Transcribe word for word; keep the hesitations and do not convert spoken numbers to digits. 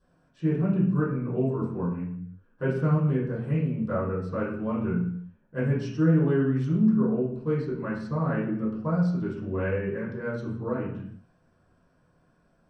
She had hunted Britain over for me, had found me at the hanging bout outside of London, and had straightway resumed her old place at my side in the placidest way and as of right.